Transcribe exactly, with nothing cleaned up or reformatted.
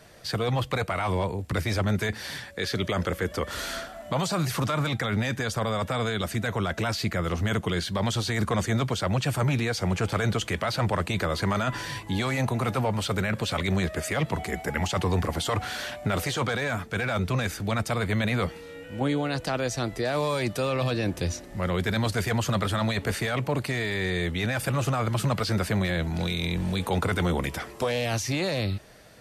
Se lo hemos preparado, precisamente es el plan perfecto. Vamos a disfrutar del clarinete a esta hora de la tarde, la cita con la clásica de los miércoles. Vamos a seguir conociendo pues a muchas familias, a muchos talentos que pasan por aquí cada semana, y hoy en concreto vamos a tener pues a alguien muy especial porque tenemos a todo un profesor. Narciso Perea, Pereira Antúnez, buenas tardes, bienvenido. Muy buenas tardes, Santiago, y todos los oyentes. Bueno, hoy tenemos, decíamos, una persona muy especial porque viene a hacernos una, además una presentación muy, muy, muy concreta y muy bonita. Pues así es.